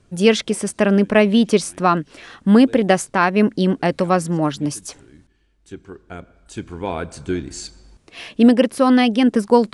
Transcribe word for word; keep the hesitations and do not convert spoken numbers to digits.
поддержки со стороны правительства. Мы предоставим им эту возможность. Иммиграционный агент из Голд